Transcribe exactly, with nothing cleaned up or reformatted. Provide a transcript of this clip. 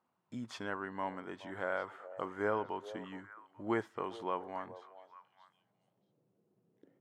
each and every moment that you have available to you with those loved ones.